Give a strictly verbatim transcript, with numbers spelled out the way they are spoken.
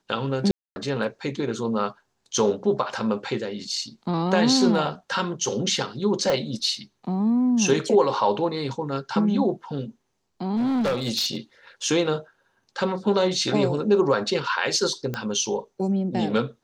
然后呢，这个软件来配对的时候呢，总不把它们配在一起，哦、但是呢，他们总想又在一起，哦、所以过了好多年以后呢，他们又碰到一起，嗯、所以呢，他们碰到一起了以后呢，哦、那个软件还是跟他们说，我明白，你们